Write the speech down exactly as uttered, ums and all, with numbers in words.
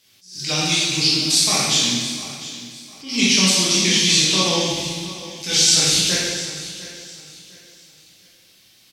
dla nich dużym wsparciem. Później ksiądz Włodzimierz wizytował też z architektem